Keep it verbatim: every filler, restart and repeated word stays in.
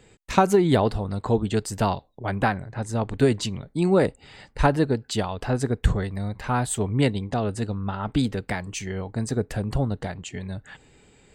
他这一摇头呢 Kobe 就知道完蛋了，他知道不对劲了，因为他这个脚他这个腿呢，他所面临到的这个麻痹的感觉、哦、跟这个疼痛的感觉呢，